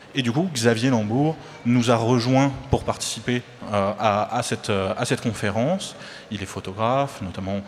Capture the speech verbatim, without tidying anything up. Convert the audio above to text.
Et du coup, Xavier Lambourg nous a rejoints pour participer euh, à, à, cette, à cette conférence. Il est photographe, notamment